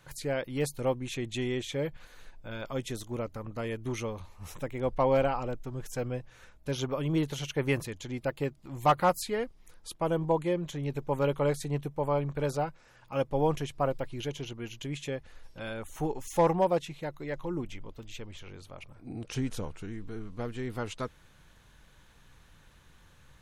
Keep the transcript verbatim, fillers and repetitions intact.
Akcja jest, robi się, dzieje się. Ojciec Góra tam daje dużo takiego powera, ale to my chcemy też, żeby oni mieli troszeczkę więcej, czyli takie wakacje z Panem Bogiem, czyli nietypowe rekolekcje, nietypowa impreza, ale połączyć parę takich rzeczy, żeby rzeczywiście fu- formować ich jako, jako ludzi, bo to dzisiaj myślę, że jest ważne. Czyli co? Czyli bardziej warsztat